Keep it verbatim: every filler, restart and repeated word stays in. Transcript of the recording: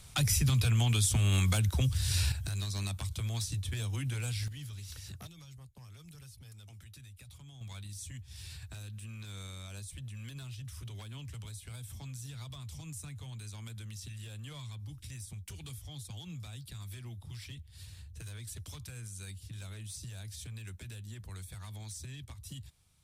accidentellement de son balcon dans un appartement situé rue de la Juiverie. Un hommage maintenant à l'homme de la semaine. Amputé des quatre membres à l'issue d'une, à la suite d'une méningite foudroyante, le Bressurais Franzi Rabin, trente-cinq ans, désormais domicilié à Niort, a bouclé son Tour de France en handbike à un vélo couché. C'est avec ses prothèses qu'il a réussi à actionner le pédalier pour le faire avancer. Parti